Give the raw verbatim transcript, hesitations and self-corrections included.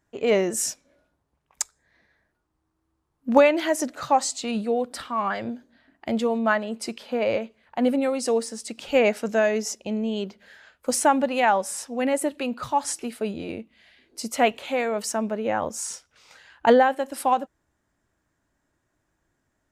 is, when has it cost you your time and your money to care, and even your resources to care for those in need, for somebody else? When has it been costly for you to take care of somebody else? I love that the Father